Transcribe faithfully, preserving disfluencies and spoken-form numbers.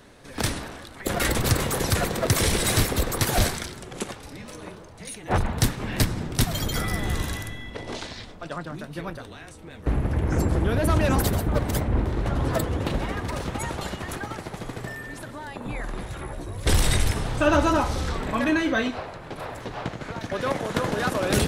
换脚换脚，你先换脚。有人在上面哦。杀到杀到，旁边那一百一。我丢我丢我压手雷。